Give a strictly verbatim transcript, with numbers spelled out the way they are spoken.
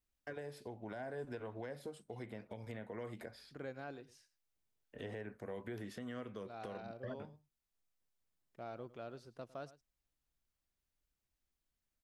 renales, oculares, de los huesos o, gine- o ginecológicas. Renales. Es el propio, sí, señor, doctor Moreno. Claro, claro, claro, eso está fácil.